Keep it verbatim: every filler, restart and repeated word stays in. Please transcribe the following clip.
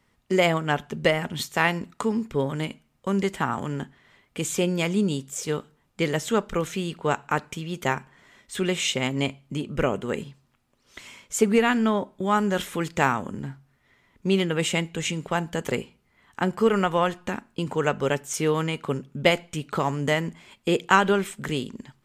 Leonard Bernstein compone On the Town, che segna l'inizio della sua proficua attività sulle scene di Broadway. Seguiranno Wonderful Town, millenovecentocinquantatré, ancora una volta in collaborazione con Betty Comden e Adolph Green,